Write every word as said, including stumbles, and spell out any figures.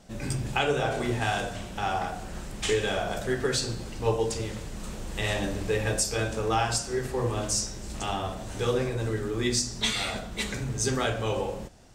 Out of that, we had uh, we had a, a three-person mobile team, and they had spent the last three or four months uh, building, and then we released uh, Zimride Mobile.